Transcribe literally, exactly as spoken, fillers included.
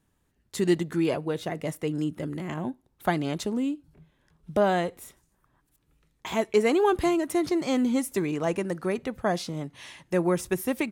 to the degree at which I guess they need them now financially. But has, is anyone paying attention in history? Like in the Great Depression, there were specific